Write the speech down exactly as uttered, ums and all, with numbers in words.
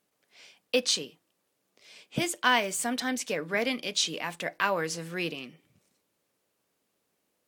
Itchy. His eyes sometimes get red and itchy after hours of reading.